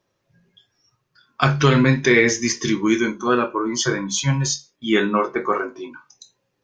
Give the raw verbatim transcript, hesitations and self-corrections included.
Actualmente es distribuido en toda la provincia de Misiones y el norte correntino.